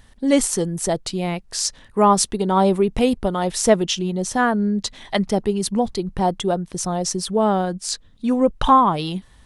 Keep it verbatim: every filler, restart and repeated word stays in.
"Listen," said T X, grasping an ivory paper knife savagely in his hand, and tapping his blotting pad to emphasize his words. "You're a pie."